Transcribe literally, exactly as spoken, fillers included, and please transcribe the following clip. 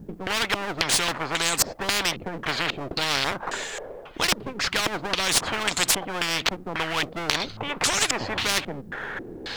Watergulls himself was an outstanding key-position player. When he kicks goals like those two in particular, he kicked on the weekend, you kind of just sit back and